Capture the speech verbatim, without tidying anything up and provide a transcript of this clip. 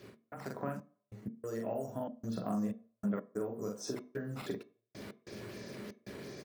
Consequently, nearly all homes on the island are built with cisterns to keep